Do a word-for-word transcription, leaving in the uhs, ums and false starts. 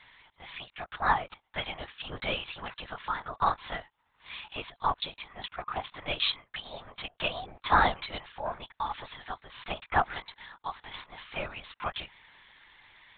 The thief replied that in a few days he would give a final answer, his object in this procrastination being to gain time to inform the officers of the state government of this nefarious project.